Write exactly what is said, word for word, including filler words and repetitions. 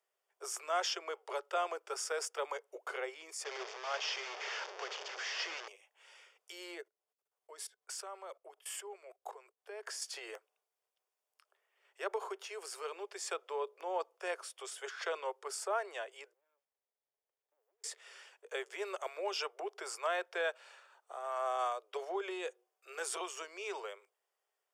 з нашими братами та сестрами українцями в нашій батьківщині. І ось саме у цьому контексті я би хотів звернутися до одного тексту Священного Писання, і він може бути, знаєте, доволі незрозумілим.